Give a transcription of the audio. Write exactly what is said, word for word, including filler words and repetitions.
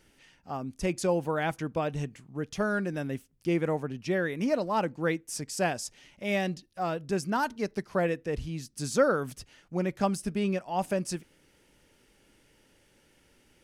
um, takes over after Bud had returned, and then they gave it over to Jerry. And he had a lot of great success and uh, does not get the credit that he's deserved when it comes to being an offensive